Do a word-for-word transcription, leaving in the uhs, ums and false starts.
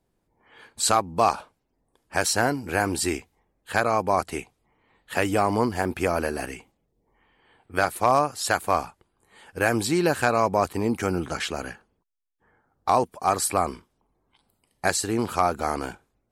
Sabbah, Həsən Rəmzi, Xərabati, Xəyyamın həmpiyalələri. Vəfa, Səfa, Rəmzi ilə Xərabatinin könüldaşları. Alp Arslan, Əsrin Xaqanı.